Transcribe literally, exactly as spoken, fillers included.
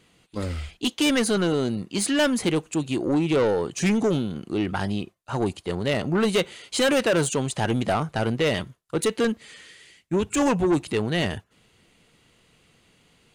네. 이 게임에서는 이슬람 세력 쪽이 오히려 주인공을 많이 하고 있기 때문에, 물론 이제 시나리오에 따라서 조금씩 다릅니다. 다른데 어쨌든 요쪽을 보고 있기 때문에